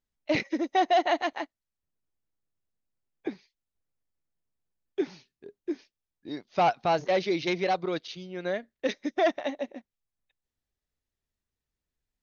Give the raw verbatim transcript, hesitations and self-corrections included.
Fa- fazer a G G virar brotinho, né?